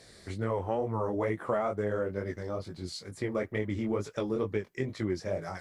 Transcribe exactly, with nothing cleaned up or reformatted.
There's no home or away crowd there and anything else. It just it seemed like maybe he was a little bit into his head. I,